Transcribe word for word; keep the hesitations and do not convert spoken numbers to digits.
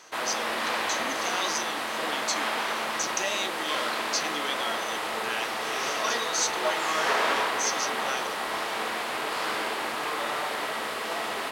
So, two thousand forty-two. Today we are continuing our look at the final story arc in season five.